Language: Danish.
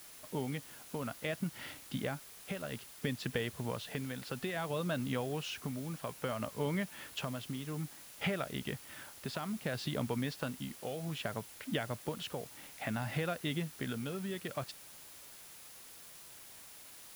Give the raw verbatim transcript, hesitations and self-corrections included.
unge under atten. De er heller ikke vendt tilbage på vores henvendelser. Det er rådmanden i Aarhus Kommune for børn og unge, Thomas Medum, heller ikke. Det samme kan jeg sige om borgmesteren i Aarhus, Jakob, Jakob Bundsgaard. Han har heller ikke villet medvirke og